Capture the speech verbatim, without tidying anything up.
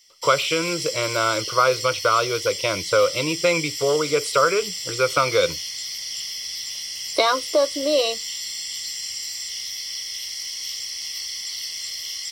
questions and, uh, and provide as much value as I can. So anything before we get started, or does that sound good? Sounds good to me.